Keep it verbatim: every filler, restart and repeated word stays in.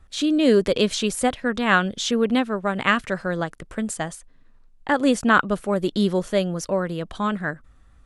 She knew that if she set her down, she would never run after her like the princess, at least not before the evil thing was already upon her.